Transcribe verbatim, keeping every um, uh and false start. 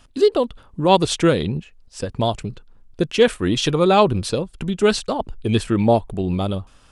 "Is it not rather strange," said Marchmont, "that Geoffrey should have allowed himself to be dressed up in this remarkable manner?"